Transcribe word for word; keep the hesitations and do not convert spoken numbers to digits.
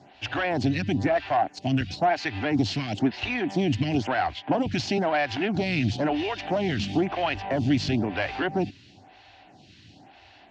Grands and epic jackpots on their classic Vegas slots with huge, huge bonus rounds. Moto Casino adds new games and awards players free coins every single day. Grip it.